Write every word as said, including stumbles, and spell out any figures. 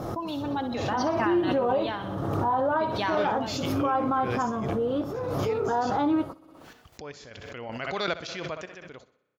พรุ่งนี้มันวันหยุดราชการนะรู้ยัง Like, share and subscribe my channel, please. Um, any Puede ser, pero bueno, me acuerdo del apellido patente, pero